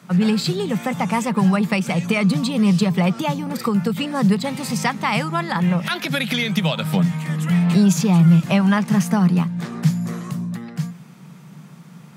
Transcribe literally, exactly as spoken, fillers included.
Scegli l'offerta casa con Wi-Fi sette, aggiungi Energia Flat e hai uno sconto fino a duecentosessanta euro all'anno. Anche per i clienti Vodafone. Insieme è un'altra storia.